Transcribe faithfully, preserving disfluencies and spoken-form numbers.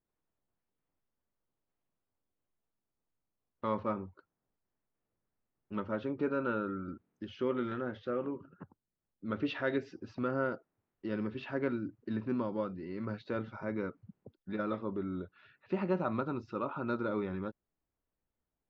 اه فاهمك. ما فعشان كده انا ال- الشغل اللي انا هشتغله مفيش حاجة اس- اسمها، يعني مفيش حاجة ال- الاتنين مع بعض. يا إما هشتغل في حاجة ليها علاقة بال، في حاجات عامة الصراحة نادرة أوي يعني.